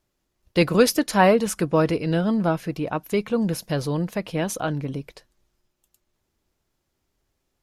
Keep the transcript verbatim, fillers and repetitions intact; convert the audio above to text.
Der größte Teil des Gebäudeinneren war für die Abwicklung des Personenverkehrs angelegt.